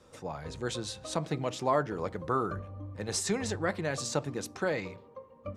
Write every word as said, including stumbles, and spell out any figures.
flies versus something much larger like a bird. And as soon as it recognizes something as prey,